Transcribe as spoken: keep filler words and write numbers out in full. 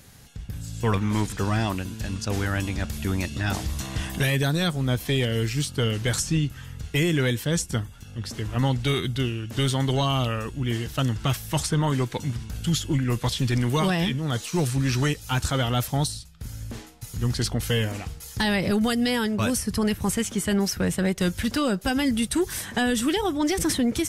sort of moved around, and, and so we're ending up doing it now. L'année dernière, on a fait euh, juste euh, Bercy et le Hellfest. Donc c'était vraiment deux, deux, deux endroits euh, où les fans n'ont pas forcément eu tous eu l'opportunité de nous voir. Ouais. Et nous, on a toujours voulu jouer à travers la France. Donc c'est ce qu'on fait euh, là. Ah ouais, au mois de mai, une grosse ouais. tournée française qui s'annonce. Ouais, ça va être plutôt euh, pas mal du tout. Euh, je voulais rebondir tiens, sur une question.